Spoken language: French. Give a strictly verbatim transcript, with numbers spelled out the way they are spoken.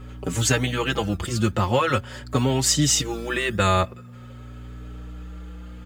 vous améliorer dans vos prises de parole, comment aussi, si vous voulez, bah,